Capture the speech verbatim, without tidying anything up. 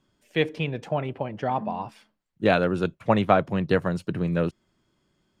fifteen to twenty point drop off. Yeah, there was a twenty-five point difference between those.